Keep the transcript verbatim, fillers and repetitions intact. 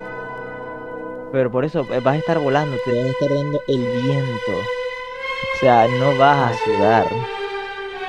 Pero por eso vas a estar volando, te va a estar dando el viento. O sea, no vas a sudar.